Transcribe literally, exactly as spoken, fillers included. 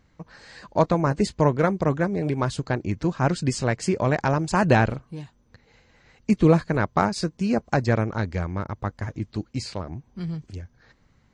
otomatis program-program yang dimasukkan itu harus diseleksi oleh alam sadar. Ya. Itulah kenapa setiap ajaran agama, apakah itu Islam, mm-hmm. ya,